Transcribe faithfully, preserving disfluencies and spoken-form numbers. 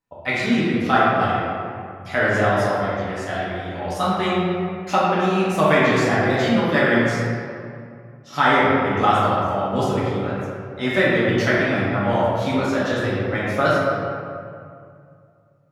Actually, you can type like Carousel Software Engineers Academy or something, company Software Engineers Academy. Actually, no plan ranks higher in Glassdoor for most of the keywords. In fact, they've been tracking like number of keyword searches that you rank first.